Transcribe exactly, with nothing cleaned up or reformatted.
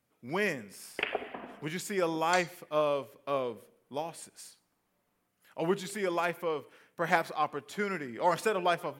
wins? Would you see a life of, of losses? Or would you see a life of perhaps opportunity? Or instead of life of